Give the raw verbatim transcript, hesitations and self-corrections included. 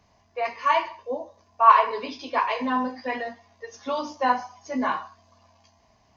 Der Kalkbruch war eine wichtige Einnahmequelle des Klosters Zinna.